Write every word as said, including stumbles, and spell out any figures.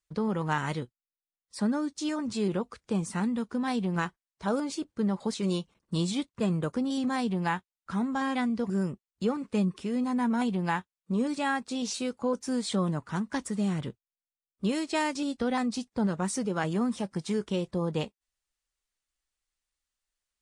道路がある。そのうち よんじゅうろくてんさんろく マイルがタウンシップの保守に にじゅってんろくに マイルがカンバーランド郡 よんてんきゅうなな マイルがニュージャージー州交通省の管轄である。ニュージャージートランジットのバスではよんひゃくじゅう系統で